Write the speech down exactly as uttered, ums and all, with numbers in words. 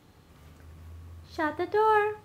Shut the door.